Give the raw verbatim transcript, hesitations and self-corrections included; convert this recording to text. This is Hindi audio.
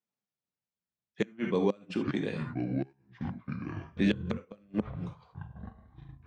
फिर भी भगवान चुप ही रहे।